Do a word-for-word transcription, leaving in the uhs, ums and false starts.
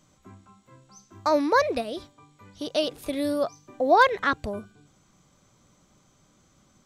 On Monday, he ate through one apple.